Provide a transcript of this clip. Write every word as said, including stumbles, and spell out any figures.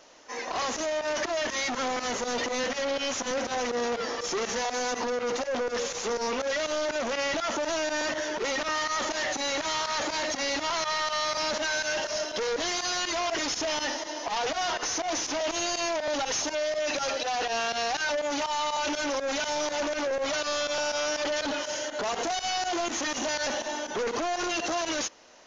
Asakarim asakarim sevdayı size kurtuluş sunuyor hilafet, hilafet, hilafet, hilafet. Geliyor işte ayak sesleri ulaşır göklere. Uyanın, uyanın, uyanın. Katılın size bu kurtuluş.